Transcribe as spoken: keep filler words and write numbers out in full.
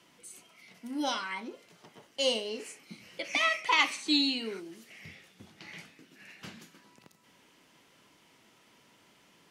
One is the backpack seal.